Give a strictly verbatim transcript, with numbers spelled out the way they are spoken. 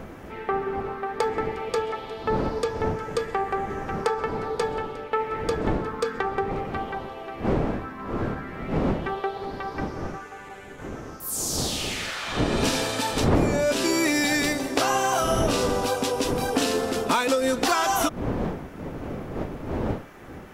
I know you got